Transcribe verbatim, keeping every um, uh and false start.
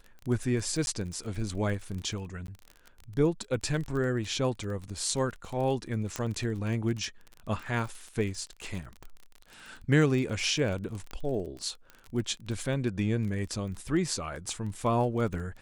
with the assistance of his wife and children, built a temporary shelter of the sort called in the frontier language a half-faced camp, merely a shed of poles, which defended the inmates on three sides from foul weather